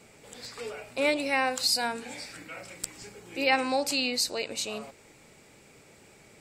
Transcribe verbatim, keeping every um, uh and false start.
And you have some, you have a multi-use weight machine.